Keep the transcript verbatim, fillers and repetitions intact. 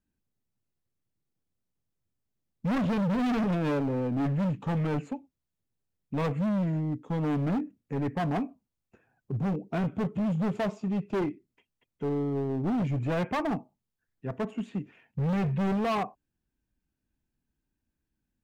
Moi, j'aime bien les, les villes comme elles sont. La vie qu'on en mène, elle est pas mal. Bon, un peu plus de facilité, euh, oui, je dirais pas non. Il n'y a pas de souci. Mais de là